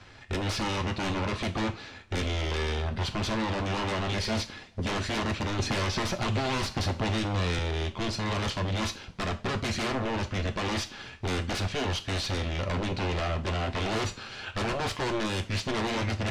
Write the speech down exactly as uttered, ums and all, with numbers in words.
En ese ámbito demográfico, el responsable de la unidad de análisis ya hacía referencia a esas ayudas que se pueden eh, conceder a las familias para propiciar uno de los principales eh, desafíos, que es el aumento de la, de la natalidad. Hablamos con eh, Cristina Vela, que es